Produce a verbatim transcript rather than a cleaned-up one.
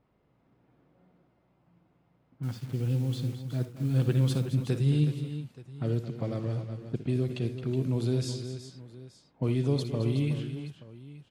Así que venimos, venimos ante ti a ver tu palabra. Te pido que tú nos des oídos para oír,